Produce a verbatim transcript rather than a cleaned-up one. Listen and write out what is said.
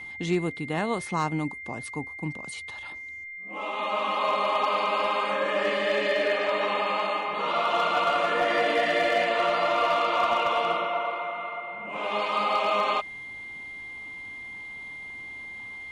Život i delo slavnog poljskog kompozitora.